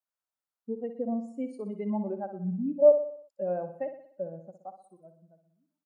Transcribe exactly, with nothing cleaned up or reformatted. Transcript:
pour référencer son événement dans le cadre du livre, euh, en fait, euh, ça se passe sur la